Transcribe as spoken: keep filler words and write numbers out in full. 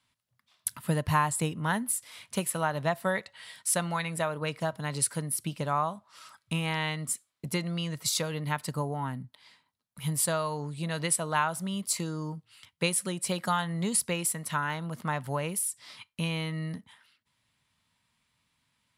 for the past eight months. It takes a lot of effort. Some mornings I would wake up and I just couldn't speak at all. And it didn't mean that the show didn't have to go on. And so, you know, this allows me to basically take on new space and time with my voice in